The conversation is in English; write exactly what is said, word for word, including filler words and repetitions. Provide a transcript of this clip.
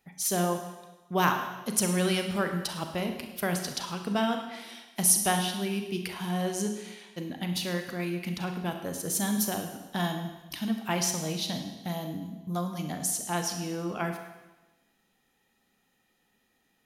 So, wow, it's a really important topic for us to talk about, especially because, and I'm sure, Gray, you can talk about this, a sense of um, kind of isolation and loneliness as you are